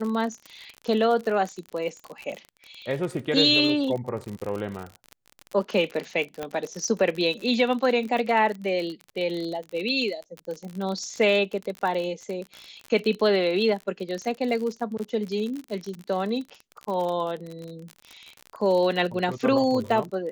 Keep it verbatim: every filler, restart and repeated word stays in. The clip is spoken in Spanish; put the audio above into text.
más que el otro, así puedes escoger. Eso si quieres y... yo los compro sin problema. Ok, perfecto, me parece súper bien. Y yo me podría encargar de, de las bebidas, entonces no sé qué te parece, qué tipo de bebidas, porque yo sé que le gusta mucho el gin, el gin tonic con, con alguna fruta, rojo, ¿no?